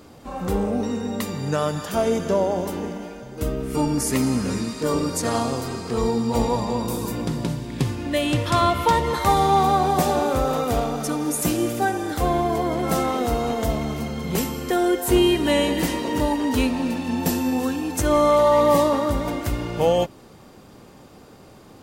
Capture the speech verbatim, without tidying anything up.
滿難替代，風聲裏都找到愛，未怕分開，縱使分開，亦都知美夢仍會在。